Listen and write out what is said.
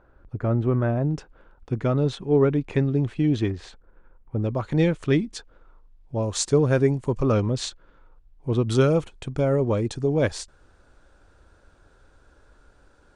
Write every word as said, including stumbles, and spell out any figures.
The guns were manned, the gunners already kindling fuses, when the buccaneer fleet, while still heading for Palomas, was observed to bear away to the west.